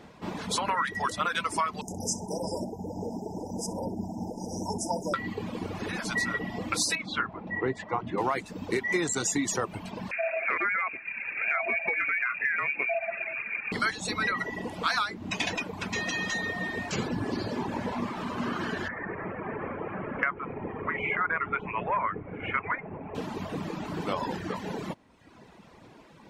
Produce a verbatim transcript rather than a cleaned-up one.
Sonar reports unidentifiable. Yes, it's a, a sea serpent. Great Scott, you're right. It is a sea serpent. Emergency maneuver. Aye, aye. Captain, we should enter this in the log, shouldn't we? No, no.